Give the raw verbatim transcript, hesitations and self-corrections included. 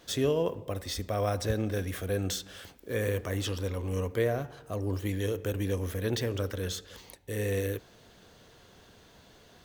Participava gent de diferents eh, països de la Unió Europea, alguns video, per videoconferència i uns altres eh,